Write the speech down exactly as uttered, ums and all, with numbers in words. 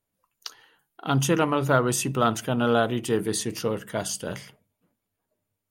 Antur aml ddewis i blant gan Eleri Davies yw Troi'r Castell.